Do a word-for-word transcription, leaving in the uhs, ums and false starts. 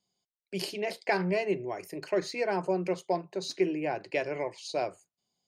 Bu llinell gangen unwaith yn croesi'r afon dros bont o Sgiliad ger yr orsaf.